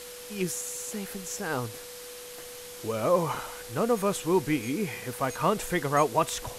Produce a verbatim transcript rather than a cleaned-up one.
He's safe and sound. Well, none of us will be if I can't figure out what's